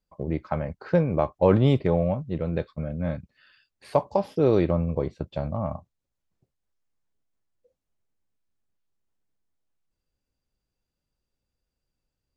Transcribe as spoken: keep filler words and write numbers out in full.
우리 가면 큰 막 어린이 대공원 이런 데 가면은 서커스 이런 거 있었잖아.